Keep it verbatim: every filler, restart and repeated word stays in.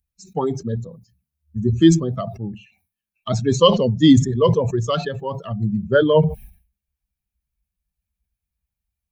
point method. It's the phase point approach. As a result of this, a lot of research efforts have been developed